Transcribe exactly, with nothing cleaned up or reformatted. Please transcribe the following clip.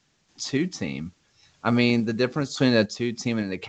two team. I mean, the difference between a two team and a